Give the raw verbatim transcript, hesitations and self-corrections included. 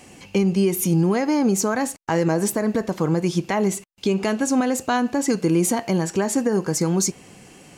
en diecinueve emisoras, además de estar en plataformas digitales. Quien canta su mal espanta se utiliza en las clases de educación musical.